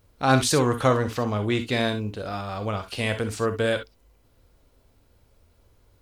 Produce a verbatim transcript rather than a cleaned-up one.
I'm still recovering from my weekend. Uh, I went out camping for a bit.